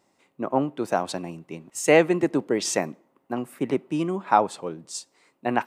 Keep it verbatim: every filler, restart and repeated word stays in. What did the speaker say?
noong two thousand nineteen. seventy-two percent ng Filipino households na